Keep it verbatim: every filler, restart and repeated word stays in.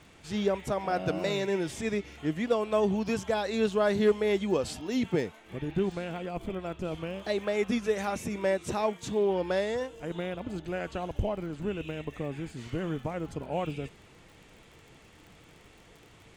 I'm talking about uh, the man in the city. If you don't know who this guy is right here, man, you are sleeping. What they do, man? How y'all feeling out there, man? Hey, man, D J Hossie, man, talk to him, man. Hey, man, I'm just glad y'all a part of this, really, man, because this is very vital to the artists that